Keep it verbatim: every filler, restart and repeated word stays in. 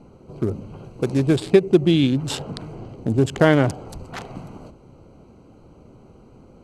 through it. But you just hit the beads and just kind of